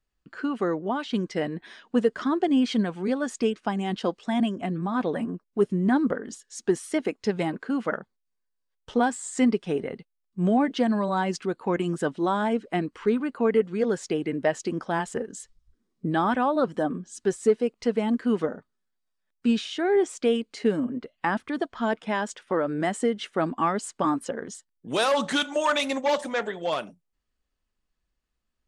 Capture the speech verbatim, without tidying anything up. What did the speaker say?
Vancouver, Washington, with a combination of real estate financial planning and modeling with numbers specific to Vancouver, plus syndicated, more generalized recordings of live and pre-recorded real estate investing classes, not all of them specific to Vancouver. Be sure to stay tuned after the podcast for a message from our sponsors. Well, good morning and welcome, everyone.